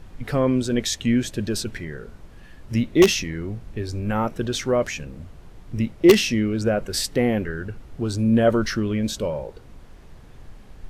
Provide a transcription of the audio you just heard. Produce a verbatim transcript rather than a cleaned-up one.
becomes an excuse to disappear. The issue is not the disruption. The issue is that the standard was never truly installed.